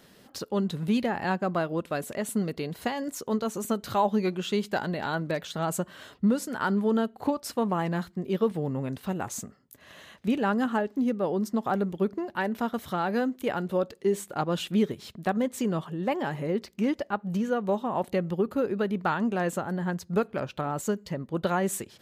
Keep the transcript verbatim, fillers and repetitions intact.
Und wieder Ärger bei Rot-Weiß Essen mit den Fans. Und das ist eine traurige Geschichte. An der Arnbergstraße müssen Anwohner kurz vor Weihnachten ihre Wohnungen verlassen. Wie lange halten hier bei uns noch alle Brücken? Einfache Frage. Die Antwort ist aber schwierig. Damit sie noch länger hält, gilt ab dieser Woche auf der Brücke über die Bahngleise an der Hans-Böckler-Straße Tempo dreißig.